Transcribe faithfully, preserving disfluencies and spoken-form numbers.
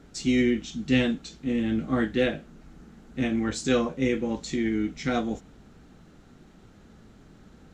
huge dent in our debt, and we're still able to travel